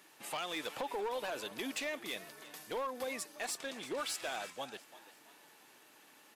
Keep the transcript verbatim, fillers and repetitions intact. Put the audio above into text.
Finally, the poker world has a new champion. Norway's Espen Jorstad won the